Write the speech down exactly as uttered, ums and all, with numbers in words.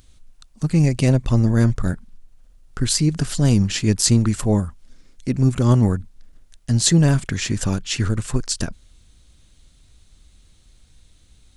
Looking again upon the rampart, perceived the flame she had seen before. It moved onward, and soon after she thought she heard a footstep.